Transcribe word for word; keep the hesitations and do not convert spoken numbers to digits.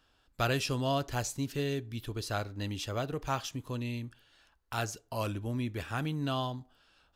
برای شما تصنیف بی تو پسر نمی شود رو پخش می کنیم از آلبومی به همین نام